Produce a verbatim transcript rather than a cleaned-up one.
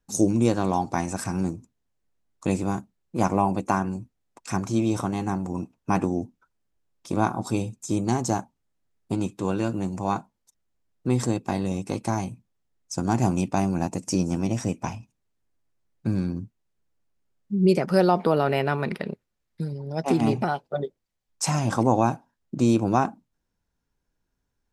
คุ้มที่จะลองไปสักครั้งหนึ่งก็เลยคิดว่าอยากลองไปตามคำที่พี่เขาแนะนำบุญมาดูคิดว่าโอเคจีนน่าจะเป็นอีกตัวเลือกหนึ่งเพราะว่าไม่เคยไปเลยใกล้ๆส่วนมากแถวนี้ไปหมดแล้วแต่จีนยังไม่ได้เคยไปอืมมีแต่เพื่อนรอบตัวเราแนะนำเหมือนกันอืมว่าใช่ไหมจีนดีมากตอนนี้ใช่เขาบอกว่าดีผมว่า